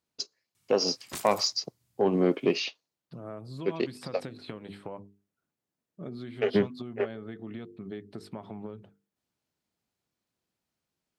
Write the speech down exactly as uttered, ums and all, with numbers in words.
das ist fast unmöglich. Ja, so habe ich es tatsächlich auch nicht vor. Also ich würde schon so über einen regulierten Weg das machen wollen.